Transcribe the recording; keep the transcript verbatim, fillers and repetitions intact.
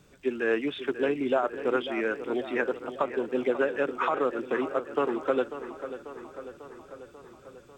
يوسف البلايلي لاعب الترجي التونسي هدف تقدم بالجزائر، حرر الفريق اكثر وكلت